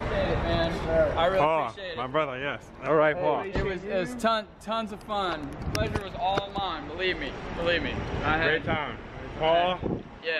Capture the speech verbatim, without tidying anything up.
Man, I really oh, appreciate it. My brother, yes. All right, Paul. It was, it was ton, tons of fun. The pleasure was all mine. Believe me, believe me. I had great time. Paul. Yeah.